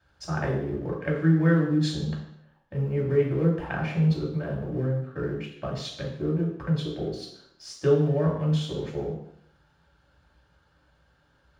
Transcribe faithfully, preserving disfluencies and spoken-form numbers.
Society were everywhere loosened, and the irregular passions of men were encouraged by speculative principles still more unsocial